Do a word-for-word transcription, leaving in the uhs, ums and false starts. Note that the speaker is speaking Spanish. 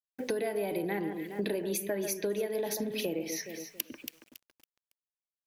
Lectora de Arenal, revista de historia de las mujeres.